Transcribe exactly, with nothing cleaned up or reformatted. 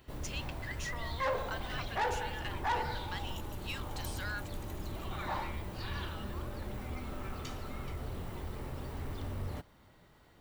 Take control, uncover the truth, and win the money you deserve.